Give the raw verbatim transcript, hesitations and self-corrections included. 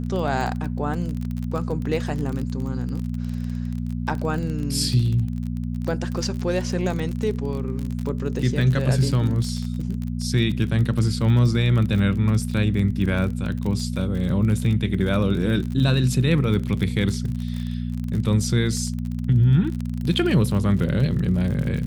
a, a cuán, cuán compleja es la mente humana, ¿no? A cuán... Sí. Cuántas cosas puede hacer la mente por, por proteger. Qué tan capaces somos. Uh-huh. Sí, qué tan capaces somos de mantener nuestra identidad a costa de... o nuestra integridad, o la del cerebro de protegerse. Entonces... Uh-huh. De hecho, me gusta bastante, ¿eh?